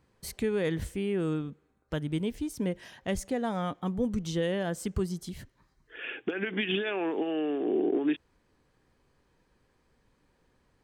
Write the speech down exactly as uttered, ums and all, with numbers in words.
Est-ce qu'elle fait, euh, pas des bénéfices, mais est-ce qu'elle a un, un bon budget assez positif? Ben, le budget, on, on, on est